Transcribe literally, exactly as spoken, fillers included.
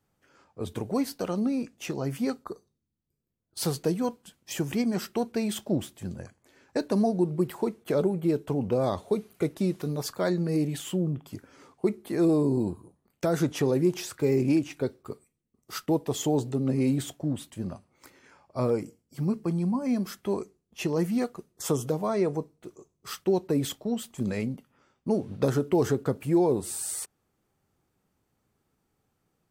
С другой стороны, человек создает все время что-то искусственное. Это могут быть хоть орудия труда, хоть какие-то наскальные рисунки, хоть э, та же человеческая речь, как что-то созданное искусственно. И мы понимаем, что человек, создавая вот что-то искусственное, ну, даже тоже копье с